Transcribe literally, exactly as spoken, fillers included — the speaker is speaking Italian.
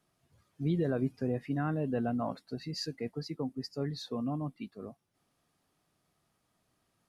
Vide la vittoria finale della Nortosis che così conquistò il suo nono titolo.